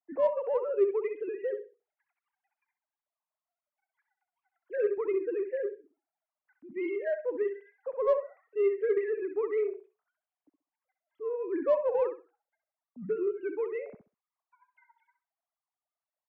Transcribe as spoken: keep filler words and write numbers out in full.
Có cái bộ là đi putting solution. They're putting solution. We have published a couple of these studies and reporting. So we'll talk about the reporting.